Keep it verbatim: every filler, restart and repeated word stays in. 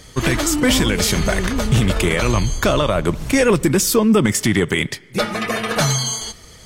Special edition pack. ഇനി കേരളം കളറാകും. കേരളത്തിന്റെ സ്വന്തം എക്സ്റ്റീരിയർ പെയിന്റ്.